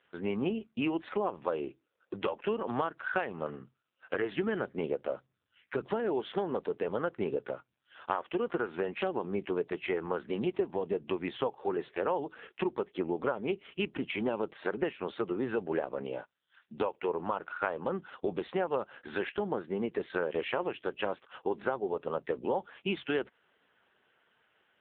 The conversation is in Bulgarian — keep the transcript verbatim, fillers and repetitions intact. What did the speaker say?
Празнини и отслабвай. Доктор Марк Хайман. Резюме на книгата. Каква е основната тема на книгата? Авторът развенчава митовете, че мазнините водят до висок холестерол, трупат килограми и причиняват сърдечно-съдови заболявания. Доктор Марк Хайман обяснява защо мазнините са решаваща част от загубата на тегло и стоят